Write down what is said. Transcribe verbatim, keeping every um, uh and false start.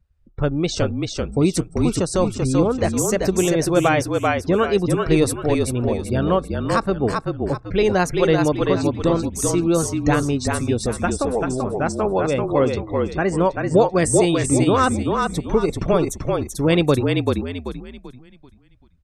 permission, permission for you to put yourself beyond the acceptable limits whereby you're not able to play your sport anymore. You're not capable of playing that sport anymore because you've done serious damage to yourself. That's not what we want. That's not what we're encouraging. That is not what we're saying you do. You don't have to prove a point to anybody.